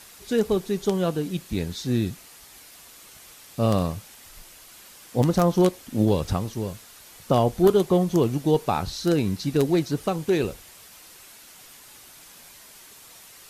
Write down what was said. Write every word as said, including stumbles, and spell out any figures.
最后最重要的一点是，呃，我们常说，我常说，导播的工作如果把摄影机的位置放对了，